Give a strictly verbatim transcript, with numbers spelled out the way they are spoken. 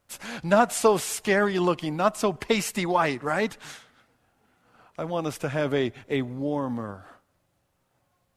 Not so scary looking, not so pasty white, right? I want us to have a, a warmer